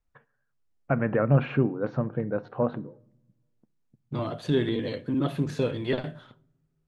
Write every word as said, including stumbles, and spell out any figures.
I mean, they are not sure that's something that's possible. No, absolutely, yeah, but nothing's certain yet.